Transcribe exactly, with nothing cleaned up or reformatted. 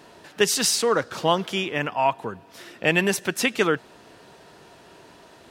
that's just sort of clunky and awkward. And in this particular